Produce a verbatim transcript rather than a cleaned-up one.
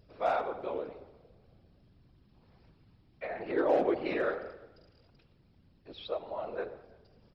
viability. And here over here is someone that